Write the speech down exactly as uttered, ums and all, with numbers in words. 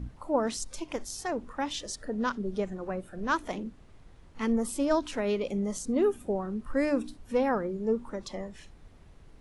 Of course, tickets so precious could not be given away for nothing, and the seal trade in this new form proved very lucrative.